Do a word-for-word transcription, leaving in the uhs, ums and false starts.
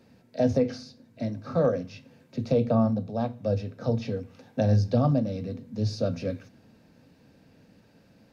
ethics, and courage to take on the black budget culture that has dominated this subject.